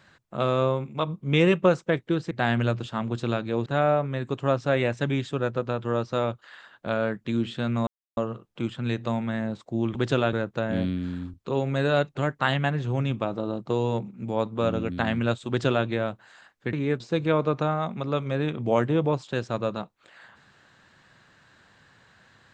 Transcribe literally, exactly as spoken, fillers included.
अ, अब मेरे पर्सपेक्टिव से टाइम मिला तो शाम को चला गया। उठा मेरे को थोड़ा सा ऐसा भी इशू रहता था, थोड़ा सा ट्यूशन और, और ट्यूशन लेता हूँ मैं, स्कूल भी चला रहता है, हम्म। तो मेरा थोड़ा टाइम मैनेज हो नहीं पाता था। तो बहुत बार अगर टाइम हम्म। मिला सुबह चला गया। फिर ये से क्या होता था, मतलब मेरी बॉडी पे बहुत स्ट्रेस आता था।